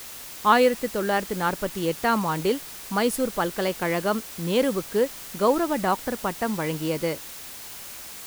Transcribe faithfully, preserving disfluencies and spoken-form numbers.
ஆயிரத்து தொள்ளாயிரத்து நாற்பத்தி எட்டாம் ஆண்டில் மைசூர் பல்கலைக்கழகம் நேருவுக்கு கெளரவ டாக்டர் பட்டம் வழங்கியது.